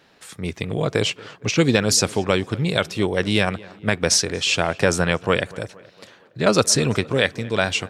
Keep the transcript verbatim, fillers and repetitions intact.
meeting volt, és most röviden összefoglaljuk, hogy miért jó egy ilyen megbeszéléssel kezdeni a projektet. Ugye az a célunk egy projekt indulásakor,